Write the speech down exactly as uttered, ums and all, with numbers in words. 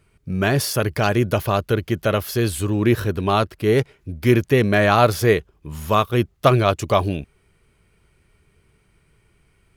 میں سرکاری دفاتر کی طرف سے ضروری خدمات کے گرتے معیار سے واقعی تنگ آ چکا ہوں۔